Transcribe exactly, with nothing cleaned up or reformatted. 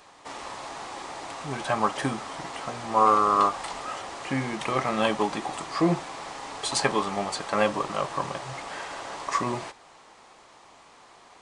do timer two. Timer two dot enabled equal to true. It's disabled at the moment, so I can enable it now for my crew.